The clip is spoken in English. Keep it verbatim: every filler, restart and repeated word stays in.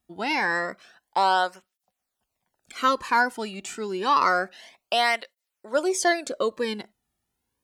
aware of how powerful you truly are and really starting to open